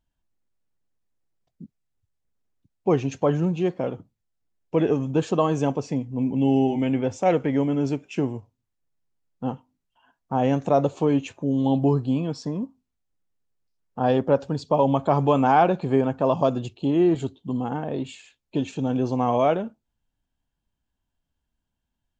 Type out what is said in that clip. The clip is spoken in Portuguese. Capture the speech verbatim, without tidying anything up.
Pô, a gente pode ir num dia, cara. Por- eu- deixa eu dar um exemplo assim. No, no meu aniversário, eu peguei o menu executivo, né? Aí a entrada foi tipo um hamburguinho, assim. Aí o prato principal, uma carbonara, que veio naquela roda de queijo e tudo mais, que eles finalizam na hora.